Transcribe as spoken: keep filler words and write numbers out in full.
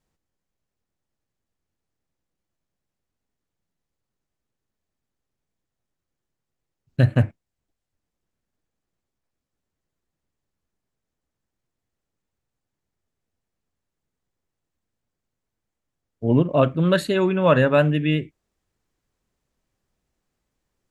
Olur. Aklımda şey oyunu var ya. Ben de bir